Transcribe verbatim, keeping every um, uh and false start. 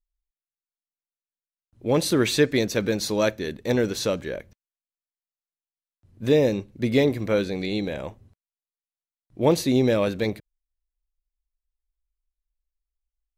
Once the recipients have been selected, enter the subject. Then, begin composing the email. Once the email has been